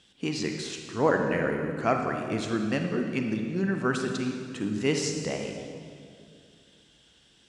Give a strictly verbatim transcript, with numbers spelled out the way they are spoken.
His extraordinary recovery is remembered in the university to this day.